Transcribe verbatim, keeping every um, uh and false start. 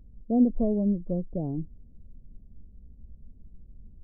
Then the poor woman broke down.